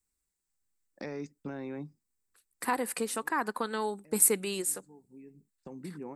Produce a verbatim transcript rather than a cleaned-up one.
É estranho, hein? Cara, eu fiquei chocada quando eu percebi isso. Envolvido. São bilhões.